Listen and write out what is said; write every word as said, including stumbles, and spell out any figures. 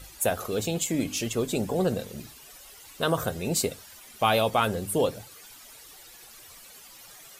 在核心区域持球进攻的能力，那么很明显八一八能做的。